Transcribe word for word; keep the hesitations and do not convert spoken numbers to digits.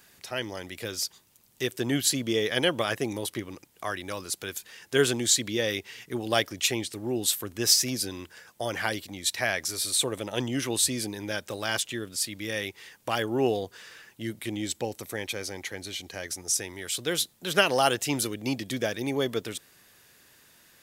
timeline, because if the new C B A, and everybody, I think most people already know this, but if there's a new C B A, it will likely change the rules for this season on how you can use tags. This is sort of an unusual season in that the last year of the C B A, by rule, you can use both the franchise and transition tags in the same year. So there's there's not a lot of teams that would need to do that anyway, but there's